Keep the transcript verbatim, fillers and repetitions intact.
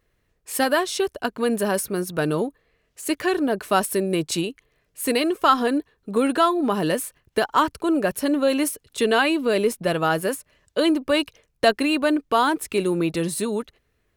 سداہ شتھ اکونزاہس منٛز بنوو سکھرنگفا سٕنٛدۍ نیٚچِوۍ سنینفاہن گڑھگاؤں محلس تہٕ اتھ کُن گژھَن وٲلِس چنایہِ وٲلِس دروازس أنٛدۍ پٔکۍ تقریباً پانٛژ کلومیٹر زیوٗٹھ۔